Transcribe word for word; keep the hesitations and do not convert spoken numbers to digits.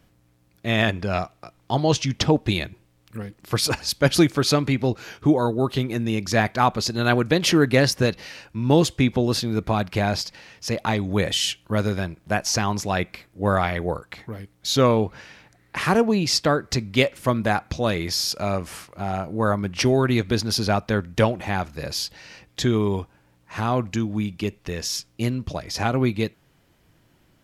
and uh, almost utopian. Right. For especially for some people who are working in the exact opposite. And I would venture a guess that most people listening to the podcast say, I wish, rather than that sounds like where I work. Right. So how do we start to get from that place of uh, where a majority of businesses out there don't have this to how do we get this in place? How do we get